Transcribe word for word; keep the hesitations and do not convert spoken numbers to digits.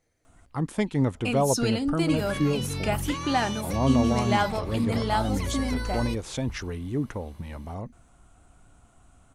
I'm thinking of developing a permanent field force along the lines of the regular armies of the twentieth century you told me about.